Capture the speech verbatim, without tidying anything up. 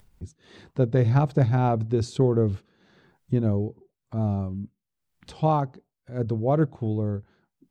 that they have to have this sort of, you know, um, talk at the water cooler